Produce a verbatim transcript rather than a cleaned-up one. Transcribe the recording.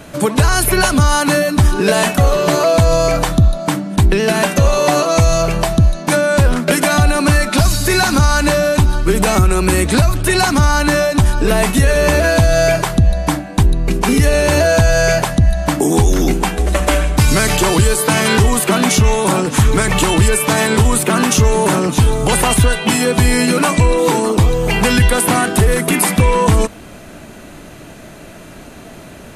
Put dance till the morning, like oh, like oh, girl. We gonna make love till the morning. We gonna make love till the morning, like yeah, yeah. Ooh. Make your waistline lose control. Make your waistline lose control. Bust a sweat, baby, you know. The liquor start take its toll.